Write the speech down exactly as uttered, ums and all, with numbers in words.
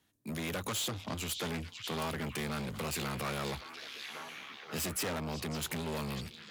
viidakossa, asustelin tuolla Argentiinan ja Brasilian rajalla. Ja sitten siellä me oltiin myöskin luonnon